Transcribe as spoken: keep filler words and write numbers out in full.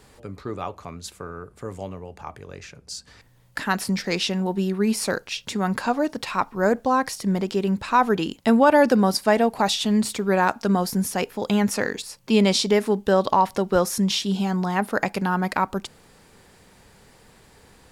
improve outcomes for, for vulnerable populations. Concentration will be researched to uncover the top roadblocks to mitigating poverty and what are the most vital questions to root out the most insightful answers. The initiative will build off the Wilson Sheehan Lab for Economic Opportunity